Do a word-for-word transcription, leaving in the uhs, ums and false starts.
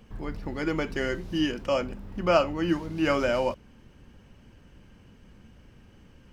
ผมก็จะมาเจอพี่ตอนนี้ที่บ้านผมก็อยู่คนเดียวแล้วอ่ะ